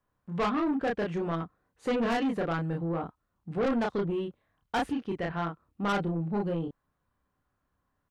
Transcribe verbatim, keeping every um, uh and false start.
وہاں ان کا ترجمہ سنگھالی زبان میں ہوا، وہ نقل بھی اصل کی طرح معدوم ہو گئیں۔